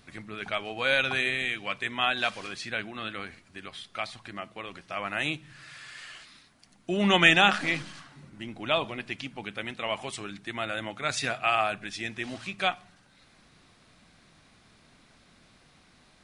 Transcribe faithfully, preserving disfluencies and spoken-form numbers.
por ejemplo, de Cabo Verde, Guatemala, por decir algunos de los, de los casos que me acuerdo que estaban ahí. Un homenaje vinculado con este equipo que también trabajó sobre el tema de la democracia al presidente Mujica.